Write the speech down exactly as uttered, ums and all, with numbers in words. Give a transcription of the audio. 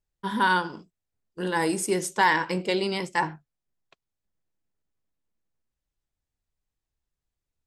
Ajá, la I C está. ¿En qué línea está?